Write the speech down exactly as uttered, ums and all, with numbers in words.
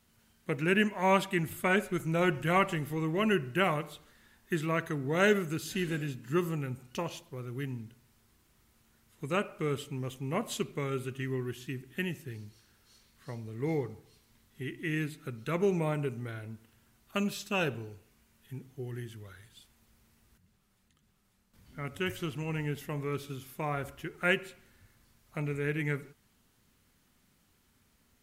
But let him ask in faith with no doubting, for the one who doubts is like a wave of the sea that is driven and tossed by the wind. For that person must not suppose that he will receive anything from the Lord. He is a double-minded man, unstable in all his ways. Our text this morning is from verses five to eight under the heading of